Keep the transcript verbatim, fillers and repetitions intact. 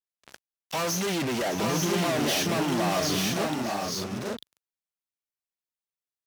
fazla gibi geldi. Bu duruma alışmam lazımdı.